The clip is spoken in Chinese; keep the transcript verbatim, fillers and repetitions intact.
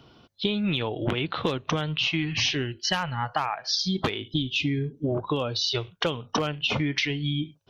因纽维克专区是加拿大西北地区五个行政专区之一。